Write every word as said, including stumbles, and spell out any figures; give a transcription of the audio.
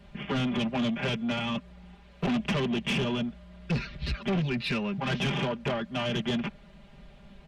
friends and when I'm heading out, when I'm totally chilling. Totally chilling. When I just saw Dark Knight again.